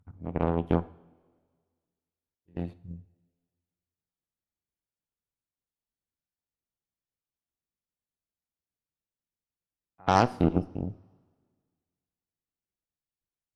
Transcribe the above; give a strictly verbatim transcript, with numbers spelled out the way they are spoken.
Lo grabo yo. Sí, sí. Ah, sí, sí.